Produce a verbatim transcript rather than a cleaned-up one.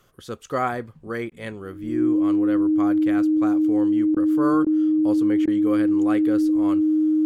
Subscribe, rate, and review on whatever podcast platform you prefer. Also, make sure you go ahead and like us on